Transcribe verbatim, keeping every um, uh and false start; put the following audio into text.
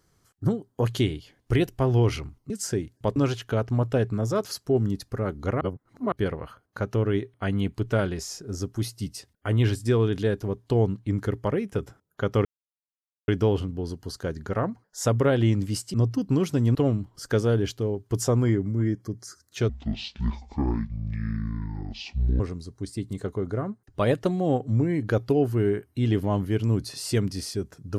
Ну, окей, предположим. Подножечко отмотать назад, вспомнить про Граб, во-первых, который они пытались запустить. Они же сделали для этого Tone Incorporated, который должен был запускать Грамм. Собрали инвести... Но тут нужно не том, сказали, что пацаны, мы тут что-то слегка не сможем запустить никакой Грамм. Поэтому мы готовы или вам вернуть семьдесят два